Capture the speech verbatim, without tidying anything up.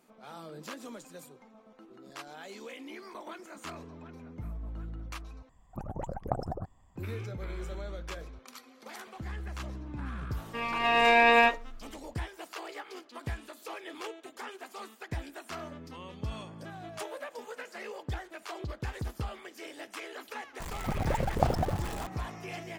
Ah, nje choma chitila so. Aiwe nimba kwanza so. Ngeza bana sama ya bagay. Bayambo kanza so. Tuko kanza so ya mtu kanza so ni mtu kanza so sa kanza so. Mama. Bubuda bubuda sai o kanza so ngo tare so mjila jila flat so.